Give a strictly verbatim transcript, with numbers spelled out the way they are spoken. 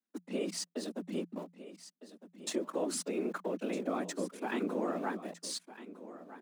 The peace is of the people. Too closely and coldly do I talk for Angora rabbits.